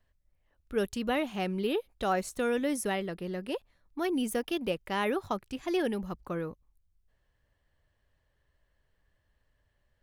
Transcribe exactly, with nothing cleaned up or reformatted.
প্ৰতিবাৰ হেমলীৰ toy ষ্ট'ৰলৈ যোৱাৰ লগে লগে মই নিজকে ডেকা আৰু শক্তিশালী অনুভৱ কৰোঁ।